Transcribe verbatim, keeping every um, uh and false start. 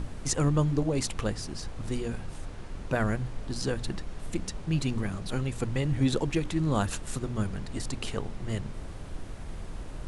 These are among the waste places of the earth, barren, deserted, fit meeting grounds only for men whose object in life for the moment is to kill men.